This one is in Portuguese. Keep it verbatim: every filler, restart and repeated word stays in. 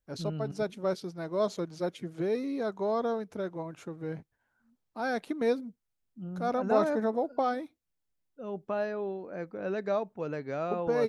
É só para Uhum. desativar esses negócios. Eu desativei e agora eu entrego onde? Deixa eu ver. Ah, é aqui mesmo. Uhum. Caramba, eu Não, acho que é, eu já vou upar, hein? o pai é, o- é, é legal, pô, é legal. Upei,